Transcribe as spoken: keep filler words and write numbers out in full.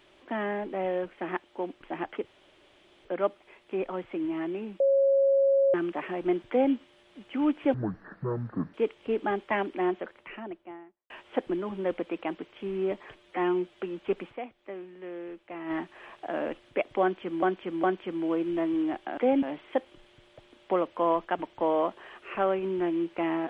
ការដែលសហគមន៍សហភាពអឺរ៉ុបគេឲ្យសញ្ញានេះតាមទៅឲ្យមែនទែនយូរជាងមួយឆ្នាំទៀតគេបានតាមដានស្ថានភាពសិទ្ធិមនុស្សនៅប្រទេសកម្ពុជាតាំងពីជាពិសេសទៅលើការពាក់ព័ន្ធជាមួយជាមួយជាមួយនឹងសិទ្ធិពលករកម្មករហើយនឹងការ